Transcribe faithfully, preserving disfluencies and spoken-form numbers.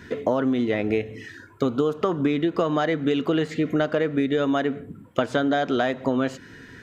और मिल जाएंगे। तो दोस्तों वीडियो को हमारी बिल्कुल स्किप ना करें, वीडियो हमारी पसंद आए तो लाइक कमेंट